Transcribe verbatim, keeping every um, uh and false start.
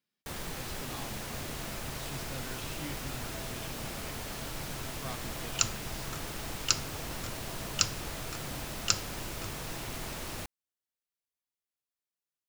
It's phenomenal. It's just that there's a huge amount of fishing, crappie fishing.